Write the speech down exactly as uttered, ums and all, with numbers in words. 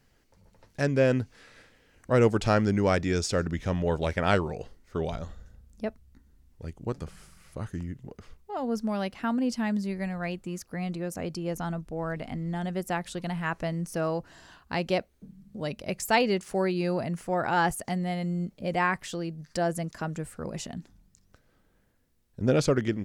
And then right over time, the new ideas started to become more of like an eye roll for a while. Yep. Like, what the fuck are you... Well, it was more like, how many times are you going to write these grandiose ideas on a board and none of it's actually going to happen? So I get like excited for you and for us, and then it actually doesn't come to fruition. And then I started getting